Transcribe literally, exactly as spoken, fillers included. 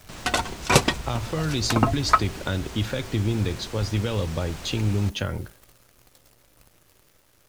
A fairly simplistic and effective index was developed by Qinglun Chang.